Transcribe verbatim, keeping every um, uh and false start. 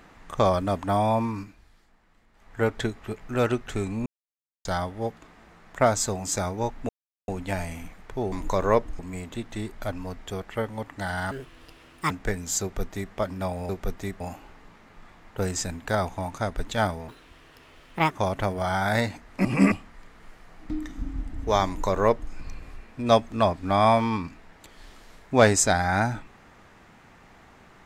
ขอนอบน้อมระลึกระลึกถึงสาวกพระสงฆ์สาวกหมู่ใหญ่ผู้เคารพมีทิฏฐิอันหมดจดและงดงามอันเป็นสุปฏิปันโนสุปฏิโมโดยสันเก้าของข้าพเจ้าขอถวาย ความเคารพนอบนอบน้อมไหวสา